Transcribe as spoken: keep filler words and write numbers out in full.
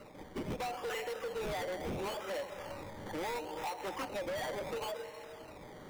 इसी बात को लेकर के जो वो है वो आपको कुछ में गया। उसके बाद